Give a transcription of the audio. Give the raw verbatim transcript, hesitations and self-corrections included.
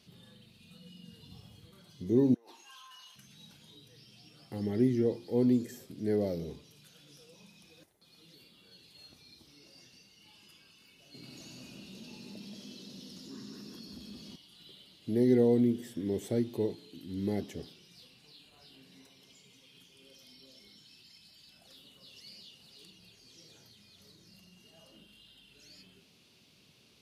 Bruno amarillo onix nevado. Negro onix mosaico macho.